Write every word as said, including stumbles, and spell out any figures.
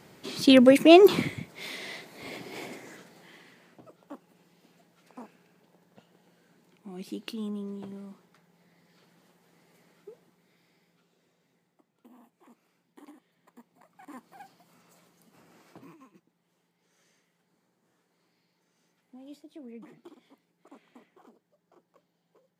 See your boyfriend? Oh, is he cleaning you? Why are you such a weird...